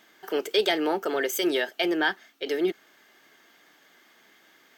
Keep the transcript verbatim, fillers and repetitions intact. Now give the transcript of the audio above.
raconte également comment le seigneur Enma est devenu